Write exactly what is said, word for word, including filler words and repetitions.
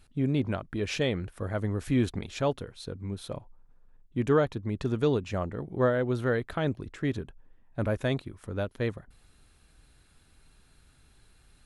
"You need not be ashamed for having refused me shelter," said Musso. "You directed me to the village yonder, where I was very kindly treated, and I thank you for that favor."